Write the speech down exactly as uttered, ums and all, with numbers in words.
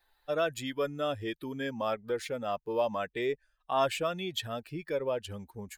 મારા જીવનના હેતુને માર્ગદર્શન આપવા માટે આશાની ઝાંખી કરવા ઝંખું છું.